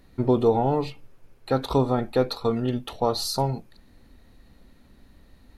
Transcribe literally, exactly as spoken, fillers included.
Baux d'Orange, quatre-vingt-quatre mille trois cents